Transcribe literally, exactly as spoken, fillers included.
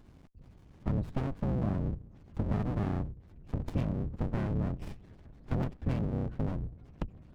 On a scale from one to one bar, to ten to very much, how much pain will you feel?